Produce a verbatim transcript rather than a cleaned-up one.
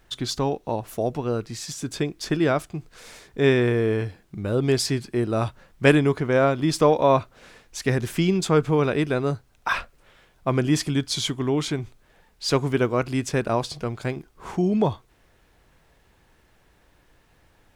skal stå og forberede de sidste ting til i aften, øh, madmæssigt, eller hvad det nu kan være, lige står og skal have det fine tøj på, eller et eller andet, ah, og man lige skal lytte til Psykologien, så kunne vi da godt lige tage et afsnit omkring humor.